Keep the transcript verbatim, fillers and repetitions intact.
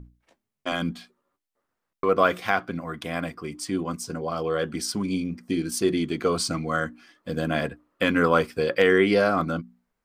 And it would like happen organically too once in a while, where I'd be swinging through the city to go somewhere, and then I'd enter like the area on the